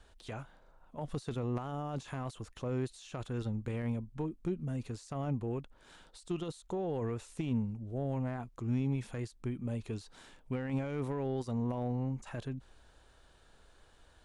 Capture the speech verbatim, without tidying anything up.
Yeah, opposite a large house with closed shutters and bearing a bootmaker's signboard, stood a score of thin, worn-out, gloomy-faced bootmakers, wearing overalls and long, tattered